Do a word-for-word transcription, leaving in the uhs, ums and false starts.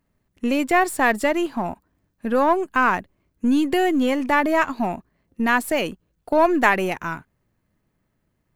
Laser ᱥᱟᱨᱡᱟᱨᱤ ᱦᱚᱸ ᱨᱚᱝ ᱟᱨ ᱧᱤᱫᱟᱹ ᱧᱮᱞ ᱫᱟᱲᱮᱭᱟᱜ ᱦᱚᱸ ᱱᱟᱥᱮᱭ ᱠᱚᱢ ᱫᱟᱲᱮᱭᱟᱜᱼᱟ ᱾